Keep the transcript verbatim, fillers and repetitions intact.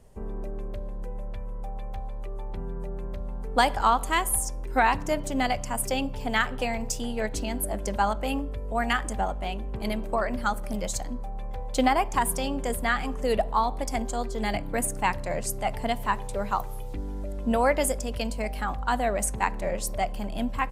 Like all tests, proactive genetic testing cannot guarantee your chance of developing or not developing an important health condition. Genetic testing does not include all potential genetic risk factors that could affect your health, nor does it take into account other risk factors that can impact